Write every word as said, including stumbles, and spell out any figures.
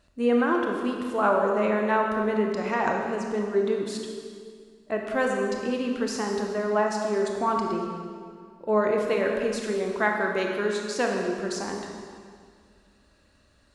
The amount of wheat flour they are now permitted to have has been reduced. At present, eighty percent of their last year's quantity, or if they are pastry and cracker bakers, seventy percent.